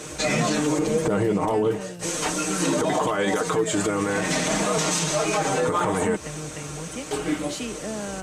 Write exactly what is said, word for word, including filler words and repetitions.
Down here in the hallway. Gotta be quiet, you got coaches down there. Come in here.